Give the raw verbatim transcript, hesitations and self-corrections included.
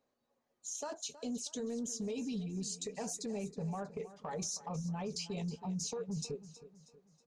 Such instruments may be used to estimate the market price of Knightian uncertainty.